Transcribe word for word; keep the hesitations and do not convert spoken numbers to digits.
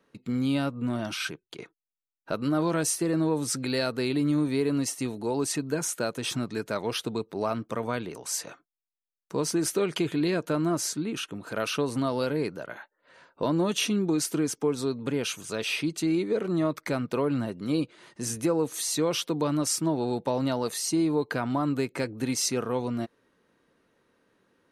Ни одной ошибки. Одного растерянного взгляда или неуверенности в голосе достаточно для того, чтобы план провалился. После стольких лет она слишком хорошо знала Рейдера. Он очень быстро использует брешь в защите и вернет контроль над ней, сделав все, чтобы она снова выполняла все его команды как дрессированная.